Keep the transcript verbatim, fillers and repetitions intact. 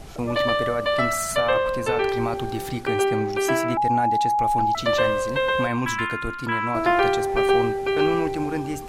În ultima perioadă de timp s-a acutizat climatul de frică în sistemul justiției, determinat de acest plafon de cinci ani de zile. Mai mulți judecători tineri nu au trecut acest plafon. În ultimul rând este